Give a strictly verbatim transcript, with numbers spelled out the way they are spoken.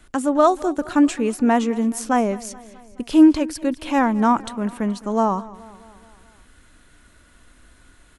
As the wealth of the country is measured in slaves, the king takes good care not to infringe the law.